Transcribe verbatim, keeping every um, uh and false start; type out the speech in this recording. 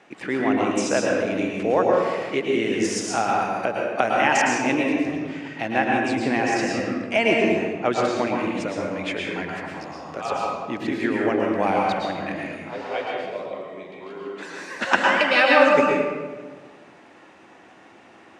three one eight seven eight eight four. It is uh, an Ask Me Anything, and that means you can ask him anything. I was just pointing at you because I want to make sure your microphone was on. That's all. If, if you were wondering why I was pointing at you. I, I just thought you were being rude. I mean, I was being